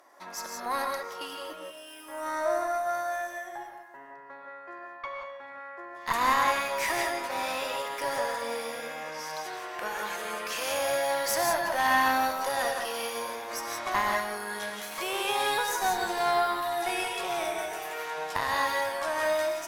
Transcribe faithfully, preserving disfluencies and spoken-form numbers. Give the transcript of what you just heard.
Someone to keep me warm. I could make a list, but who cares about the gifts? I wouldn't feel so lonely if I was